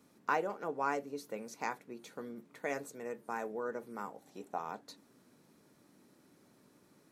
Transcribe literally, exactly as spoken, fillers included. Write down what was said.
I don't know why these things have to be tr- transmitted by word of mouth, he thought.